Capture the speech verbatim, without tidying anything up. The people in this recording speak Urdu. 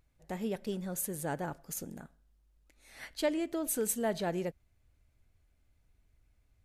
لگتا ہے یقین ہے اس سے زیادہ آپ کو سننا. چلیے تو سلسلہ جاری رکھ